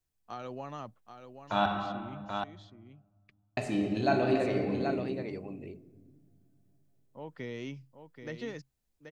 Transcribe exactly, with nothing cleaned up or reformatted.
Al one up, al one up, Ah, sí, ah, sí, sí. así es la lógica que yo, es la lógica que yo pondría. Ok, ok. De hecho,